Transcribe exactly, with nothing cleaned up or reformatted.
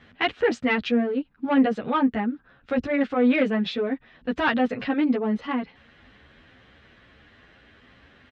At first, naturally, one doesn't want them. For three or four years, I'm sure, the thought doesn't come into one's head.